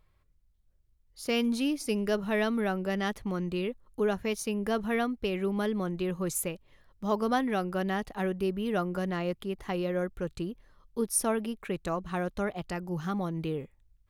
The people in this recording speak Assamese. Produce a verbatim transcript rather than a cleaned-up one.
চেঞ্জি ছিংগাভৰম ৰংগনাথ মন্দিৰ ওৰফে ছিঙ্গাভৰম পেৰুমল মন্দিৰ হৈছে ভগৱান ৰংগনাথ আৰু দেৱী ৰংগনায়কী থায়াৰৰ প্ৰতি উৎসৰ্গীকৃত ভাৰতৰ এটা গুহা মন্দিৰ।